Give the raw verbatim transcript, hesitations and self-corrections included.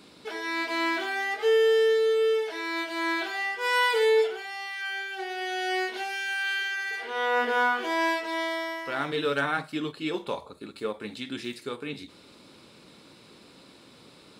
Para melhorar aquilo que eu toco, aquilo que eu aprendi do jeito que eu aprendi.